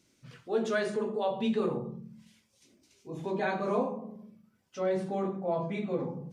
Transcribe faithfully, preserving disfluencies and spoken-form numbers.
वो choice code copy करो, उसको क्या करो, चॉइस कोड कॉपी करो,